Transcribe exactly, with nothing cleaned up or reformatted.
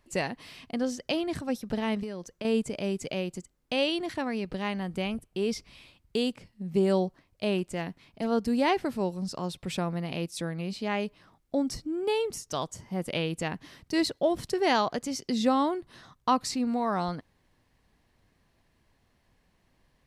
En dat is het enige wat je brein wilt. Eten, eten, eten. Het enige waar je brein aan denkt is, ik wil eten. En wat doe jij vervolgens als persoon met een eetstoornis? Jij ontneemt dat het eten. Dus oftewel, het is zo'n oxymoron.